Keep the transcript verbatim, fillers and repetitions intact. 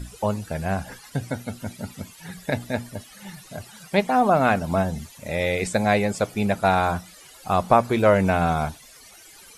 on ka na. May tama nga naman. Eh, isa nga yan sa pinaka uh, popular na